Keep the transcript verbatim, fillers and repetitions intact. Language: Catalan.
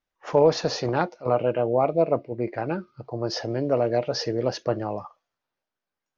Fou assassinat a la rereguarda republicana a començament de la Guerra Civil espanyola.